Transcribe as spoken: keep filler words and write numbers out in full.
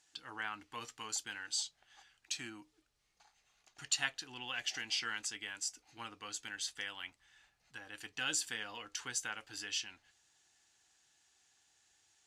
around both bow spinners to protect a little extra insurance against one of the bow spinners failing. That if it does fail or twist out of position,